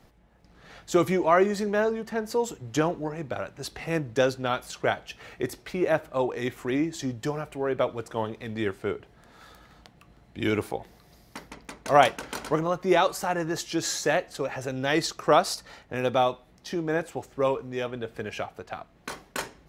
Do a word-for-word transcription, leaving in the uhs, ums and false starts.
So if you are using metal utensils, don't worry about it. This pan does not scratch. It's P F O A free, so you don't have to worry about what's going into your food. Beautiful. All right, we're gonna let the outside of this just set so it has a nice crust, and in about two minutes, we'll throw it in the oven to finish off the top.